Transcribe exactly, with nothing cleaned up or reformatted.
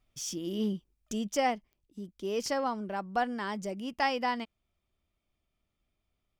ಶ್ಶೀ! Teacher, ಈ ಕೇಶವ್ ಅವ್ನ್ ರಬ್ಬರ್‌ನ ಜಗೀತಾ ಇದಾನೆ.